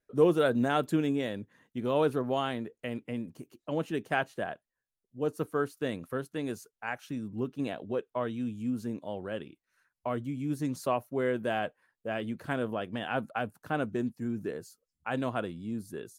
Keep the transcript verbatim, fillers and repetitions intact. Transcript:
those that are now tuning in, you can always rewind and and I want you to catch that. What's the first thing? First thing is actually looking at what are you using already. Are you using software that that you kind of like, man, I've I've kind of been through this. I know how to use this.